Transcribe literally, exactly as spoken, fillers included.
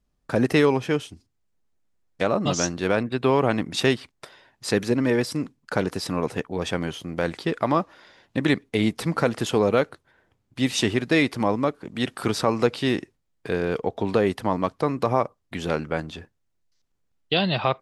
Kaliteye ulaşıyorsun. Yalan mı Nasıl? bence? Bence doğru. Hani bir şey, sebzenin meyvesinin kalitesine ula- ulaşamıyorsun belki ama ne bileyim, eğitim kalitesi olarak bir şehirde eğitim almak bir kırsaldaki e, okulda eğitim almaktan daha güzel bence. Yani